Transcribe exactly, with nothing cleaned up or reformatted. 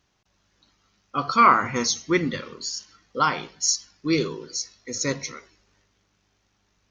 A car has windows, lights, wheels, et cetera.